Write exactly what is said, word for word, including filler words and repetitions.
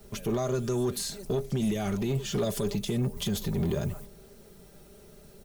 Nu știu, la Rădăuț opt miliarde și la Fălticeni cinci sute de milioane.